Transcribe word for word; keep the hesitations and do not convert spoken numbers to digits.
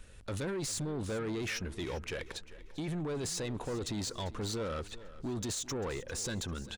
A very small variation of the object, even where the same qualities are preserved, will destroy a sentiment.